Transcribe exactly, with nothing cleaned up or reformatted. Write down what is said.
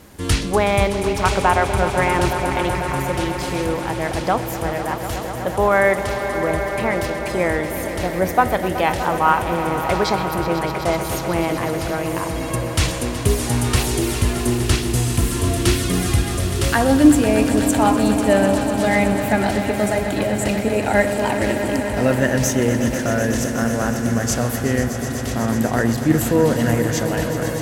When we talk about our programs in any capacity to other adults, whether that's the board, with parents, with peers, the response that we get a lot is, I wish I had something like this when I was growing up. I love N C A A because it's taught me to learn from other people's ideas and create art collaboratively. I love the M C A A because I'm allowed to be myself here. Um, the art is beautiful and I get to show my own art.